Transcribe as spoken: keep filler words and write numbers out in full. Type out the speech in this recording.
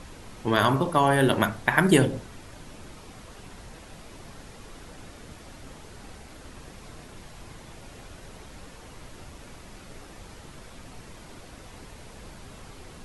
Mà ông có coi Lật Mặt tám chưa?